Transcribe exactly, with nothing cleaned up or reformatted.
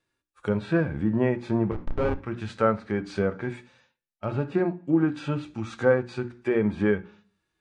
В конце виднеется небольшая протестантская церковь, а затем улица спускается к Темзе,